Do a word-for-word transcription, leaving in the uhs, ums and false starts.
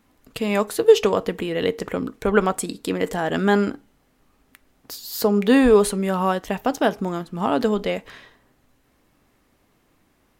kan jag också förstå att det blir lite problematik i militären. Men som du och som jag har träffat väldigt många som har A D H D,